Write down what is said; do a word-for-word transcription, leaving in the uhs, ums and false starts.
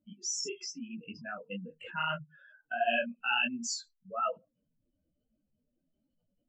sixteen is now in the can. Um, and, well,